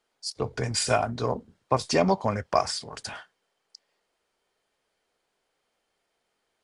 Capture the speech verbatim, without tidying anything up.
Sto pensando, partiamo con le password.